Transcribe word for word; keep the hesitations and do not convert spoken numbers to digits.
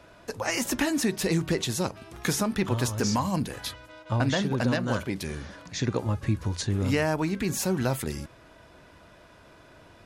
Well, it depends who, t- who pitches up, because some people oh, just I demand see. it. Oh, and then, and then what do we do? I should have got my people to... Um... Yeah, well, you've been so lovely.